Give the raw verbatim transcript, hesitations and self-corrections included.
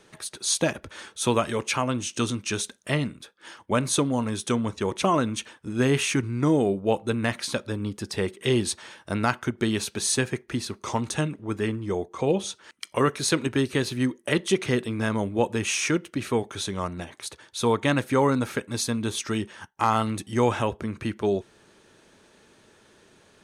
next step so that your challenge doesn't just end. When someone is done with your challenge, they should know what the next step they need to take is. And that could be a specific piece of content within your course, or it could simply be a case of you educating them on what they should be focusing on next. So again, if you're in the fitness industry and you're helping people